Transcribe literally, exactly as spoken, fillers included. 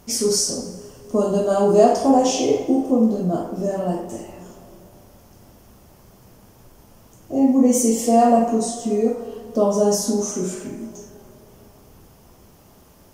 Fixe au sol. Paume de main ouverte, relâchez, ou paume de main vers la terre. Et vous laissez faire la posture dans un souffle fluide.